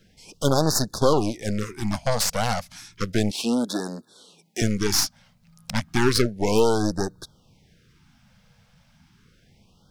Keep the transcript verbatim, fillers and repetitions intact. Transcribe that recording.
And honestly, Chloe and the, and the whole staff have been huge in in this. Like, there's a way that